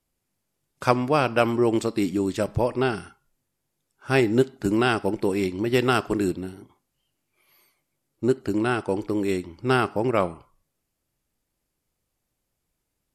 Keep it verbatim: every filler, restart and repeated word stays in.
คำว่าดำรงสติอยู่เฉพาะหน้าให้นึกถึงหน้าของตัวเองไม่ใช่หน้าคนอื่นนะนึกถึงหน้าของตัวเองหน้าของเรา